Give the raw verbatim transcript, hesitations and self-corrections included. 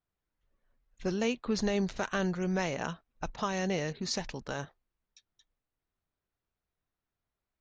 The lake was named for Andrew Meyer, a pioneer who settled there.